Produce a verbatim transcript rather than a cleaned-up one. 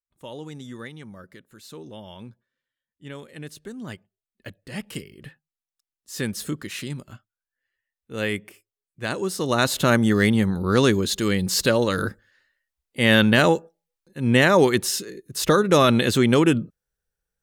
following the uranium market for so long, you know, and it's been like a decade since Fukushima. Like, that was the last time uranium really was doing stellar. And now, now it's it started on, as we noted